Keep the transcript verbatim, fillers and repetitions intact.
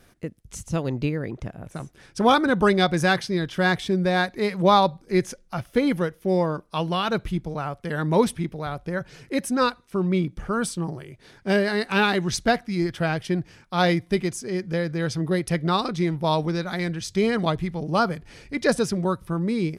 it's so endearing to us. So, so what I'm going to bring up is actually an attraction that, it, while it's a favorite for a lot of people out there, most people out there, it's not for me personally. I, I, I respect the attraction. I think it's it, there. There's some great technology involved with it. I understand why people love it. It just doesn't work for me.